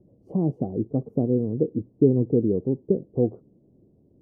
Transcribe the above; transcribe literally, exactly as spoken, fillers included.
シャーシャー威嚇されるので一定の距離をとって遠く